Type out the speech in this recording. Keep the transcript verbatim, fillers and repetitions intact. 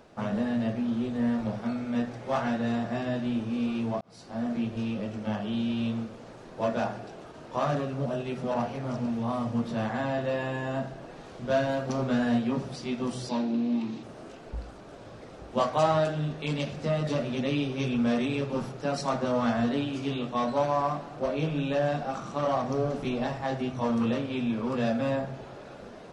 على نبينا محمد وعلى آله وأصحابه أجمعين وبعد. قال المؤلف رحمه الله تعالى: باب ما يفسد الصوم. وقال: إن احتاج إليه المريض افتصد وعليه القضاء، وإلا أخره في أحد قولي العلماء،